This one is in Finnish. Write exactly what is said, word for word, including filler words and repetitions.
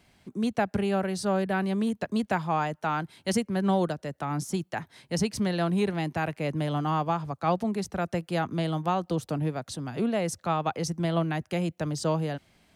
mitä priorisoidaan ja mitä, mitä haetaan, ja sitten me noudatetaan sitä. Ja siksi meille on hirveän tärkeää, että meillä on A, vahva kaupunkistrategia, meillä on valtuuston hyväksymä yleiskaava, ja sitten meillä on näitä kehittämisohjelmia.